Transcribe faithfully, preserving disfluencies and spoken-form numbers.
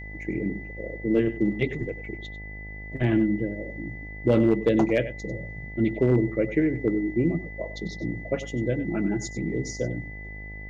and uh, related to heterovectors. And um, one would then get uh, an equivalent criterion for the Riemann hypothesis. And the question then I'm asking is, uh,